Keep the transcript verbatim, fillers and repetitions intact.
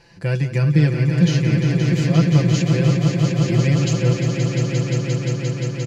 גלי, גם בימים קשים, בפרט במשבר, ימי משבר.